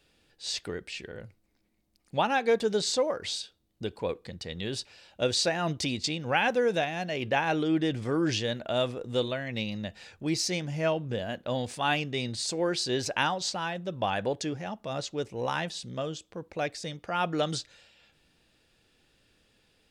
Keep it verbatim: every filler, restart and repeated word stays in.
Scripture. Why not go to the source, the quote continues, of sound teaching rather than a diluted version of the learning? We seem hell-bent on finding sources outside the Bible to help us with life's most perplexing problems.